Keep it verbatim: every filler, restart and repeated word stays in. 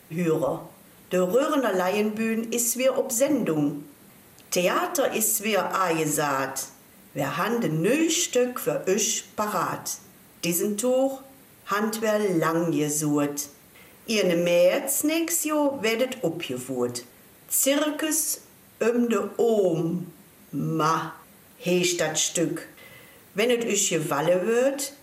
Hörer. Der Röhrener Laienbühn ist wir ob Sendung. Theater ist wir angesagt. Wir haben ein neues Stück für euch parat. Diesen Tuch haben wir lang gesucht. Ihr März nächstes Jahr werdet abgeführt. Zirkus um de Ohm. Ma, heißt das Stück. Wenn es euch gefallen wird,